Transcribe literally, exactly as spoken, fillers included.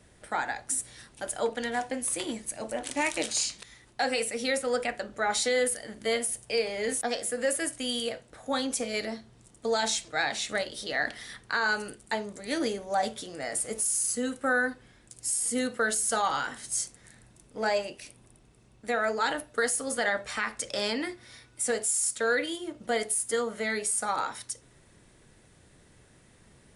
products. Let's open it up and see. Let's open up the package. Okay, so here's a look at the brushes. This is, okay, so this is the pointed blush brush right here. Um, I'm really liking this. It's super, super soft. Like, there are a lot of bristles that are packed in, so it's sturdy, but it's still very soft.